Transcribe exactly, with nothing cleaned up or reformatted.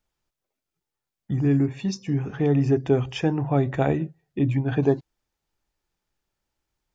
Il est le fils du réalisateur Chen Huaikai et d'une rédactrice.